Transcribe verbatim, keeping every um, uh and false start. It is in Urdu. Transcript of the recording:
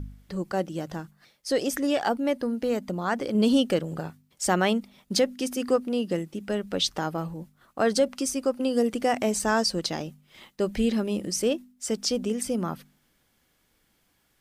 دھوکہ دیا تھا، سو اس لیے اب میں تم پہ اعتماد نہیں کروں گا۔ سامعین، جب کسی کو اپنی غلطی پر پچھتاوا ہو اور جب کسی کو اپنی غلطی کا احساس ہو جائے تو پھر ہمیں اسے سچے دل سے معاف